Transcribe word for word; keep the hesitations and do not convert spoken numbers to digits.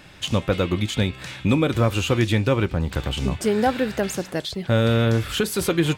pedagogicznej numer dwa w Rzeszowie. Dzień dobry, pani Katarzyno. Dzień dobry, witam serdecznie. E, wszyscy sobie życzą